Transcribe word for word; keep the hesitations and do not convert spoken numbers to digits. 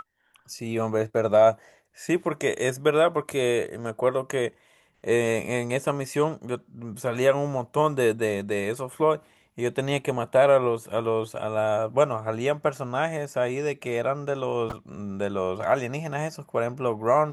Sí, hombre, es verdad. Sí, porque es verdad, porque me acuerdo que eh, en esa misión yo, salían un montón de, de, de esos Floyd y yo tenía que matar a los, a los, a la, bueno, salían personajes ahí de que eran de los, de los alienígenas esos, por ejemplo, Grunt